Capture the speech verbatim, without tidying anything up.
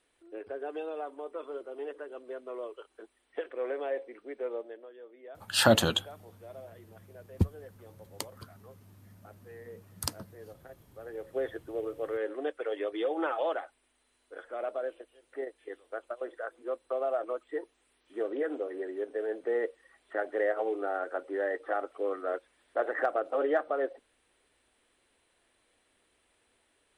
Están cambiando las motos, pero también están cambiando los, el problema de circuitos donde no llovía. Shattered. Pues ahora, imagínate lo que decía un poco Borja, ¿no? Hace, hace dos años, ¿vale? Que fue, se tuvo que correr el lunes, pero llovió una hora. Pero es que ahora parece ser que, que lo que ha estado ha sido toda la noche lloviendo y evidentemente se han creado una cantidad de charcos, las, las escapatorias parece